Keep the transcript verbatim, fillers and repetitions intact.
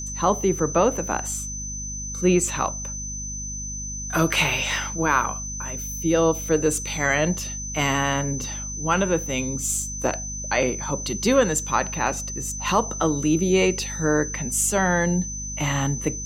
healthy for both of us. Please help. Okay, wow. I feel for this parent. And one of the things that I hope to do in this podcast is help alleviate her concern and the